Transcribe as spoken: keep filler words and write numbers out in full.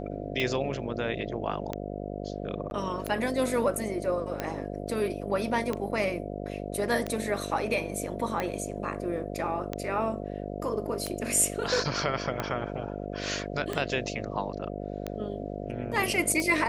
理综什么的也就完了。嗯，反正就是我自己就哎，就是我一般就不会觉得就是好一点也行，不好也行吧，就是只要只要够得过去就行。那那真挺好的。嗯，但是其实还